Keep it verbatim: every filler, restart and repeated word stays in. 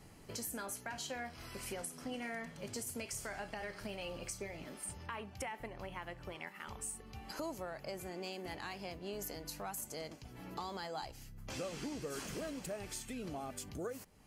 It just smells fresher, it feels cleaner, it just makes for a better cleaning experience. I definitely have a cleaner house. Hoover is a name that I have used and trusted all my life. The Hoover Twin Tank Steam Mops break